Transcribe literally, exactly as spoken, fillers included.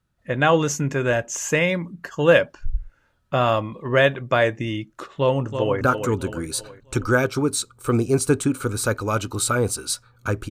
And now listen to that same clip um, read by the cloned voice. Doctoral degrees to graduates from the Institute for the Psychological Sciences, I P